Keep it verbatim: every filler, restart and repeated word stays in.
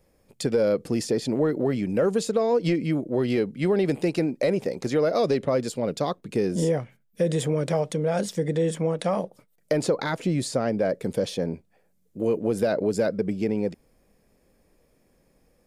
to the police station, were were you nervous at all? You you were you you weren't even thinking anything because you're like, oh, they probably just want to talk because yeah, they just want to talk to me. I just figured they just want to talk. And so after you signed that confession, what was that was that the beginning of? The